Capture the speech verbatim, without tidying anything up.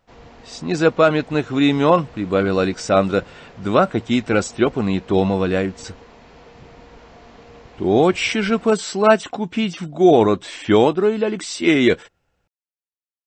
С незапамятных времен, — прибавила Александра, — два какие-то растрепанные тома валяются. Тотчас же послать купить в город Федора или Алексея,